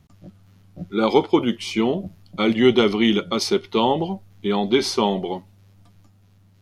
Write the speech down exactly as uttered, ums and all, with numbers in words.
La reproduction a lieu d'avril à septembre et en décembre.